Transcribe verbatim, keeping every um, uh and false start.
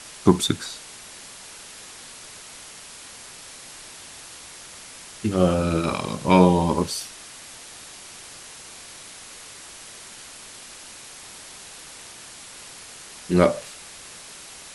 توب ستة. اه آه، أرسنال. لا.